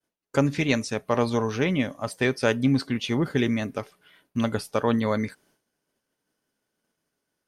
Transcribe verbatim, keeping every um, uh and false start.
Конференция по разоружению остается одним из ключевых элементов многостороннего механизма.